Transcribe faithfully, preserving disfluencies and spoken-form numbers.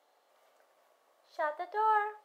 Shut the door.